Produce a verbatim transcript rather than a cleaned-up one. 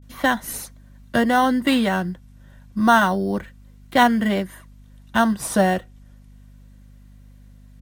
Cymdeithas yno yn fuan, mawr, ganrif, amser.